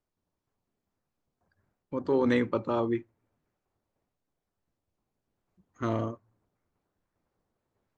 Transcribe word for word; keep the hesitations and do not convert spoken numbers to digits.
वो तो नहीं पता अभी। हाँ।